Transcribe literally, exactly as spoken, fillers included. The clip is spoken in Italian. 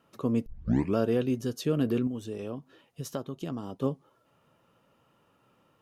Comitato per la realizzazione del museo è stato chiamato